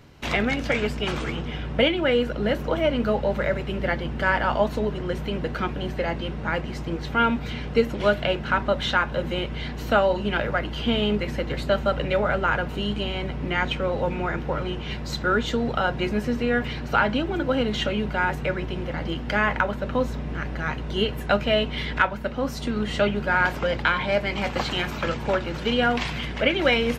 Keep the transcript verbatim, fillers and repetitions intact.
and may turn your skin green. But anyways, let's go ahead and go over everything that I did got. I also will be listing the companies that I did buy these things from. This was a pop-up shop event, so you know, everybody came, they set their stuff up, and there were a lot of vegan, natural, or more importantly spiritual uh, businesses there. So I did want to go ahead and show you guys everything that I did got. I was supposed to not got get okay I was supposed to show you guys, but I haven't had the chance to record this video. But anyways,